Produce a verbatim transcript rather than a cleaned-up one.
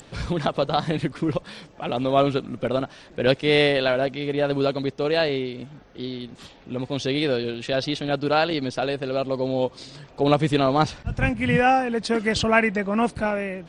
Una patada en el culo, hablando mal, perdona, pero es que la verdad es que quería debutar con victoria y, y lo hemos conseguido. Yo soy así, soy natural y me sale celebrarlo como, como un aficionado más. La tranquilidad, el hecho de que Solari te conozca, de